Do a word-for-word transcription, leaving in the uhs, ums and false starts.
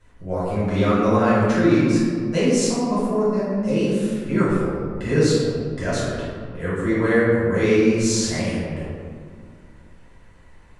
Walking beyond the line of trees, they saw before them a fearful, dismal desert, everywhere gray sand.